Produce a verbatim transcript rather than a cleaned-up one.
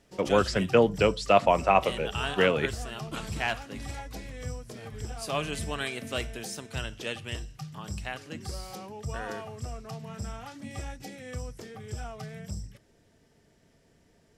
it works and build dope stuff on top of it. I, really, I'm, I'm Catholic, so I was just wondering if like there's some kind of judgment on Catholics, or